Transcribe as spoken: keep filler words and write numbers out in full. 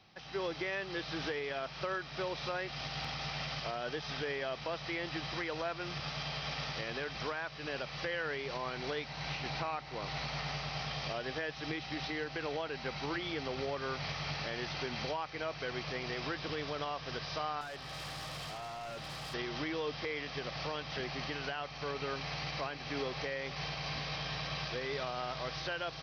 Nashville again. This is a uh, third fill site. Uh, this is a uh, Busty Engine three eleven, and they're drafting at a ferry on Lake Chautauqua. Uh, they've had some issues here. Been a lot of debris in the water, and it's been blocking up everything. They originally went off of the side. Uh, they relocated to the front so they could get it out further, trying to do okay. They uh, are set up